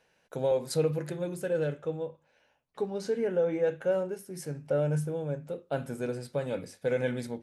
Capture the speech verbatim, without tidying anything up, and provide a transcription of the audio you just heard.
Como solo porque me gustaría saber cómo, cómo sería la vida acá donde estoy sentado en este momento antes de los españoles, pero en el mismo